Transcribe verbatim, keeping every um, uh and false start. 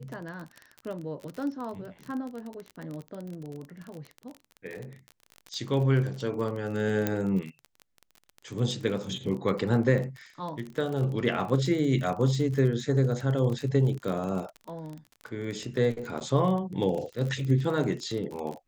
있잖아. 그럼 뭐 어떤 사업을 음. 산업을 하고 싶어? 아니면 어떤 뭐를 하고 싶어? 네. 직업을 갖자고 하면은 조선시대가 더 좋을 것 같긴 한데 어, 일단은 우리 아버지 아버지들 세대가 살아온 세대니까 어, 그 시대에 가서 뭐 되게 불편하겠지. 뭐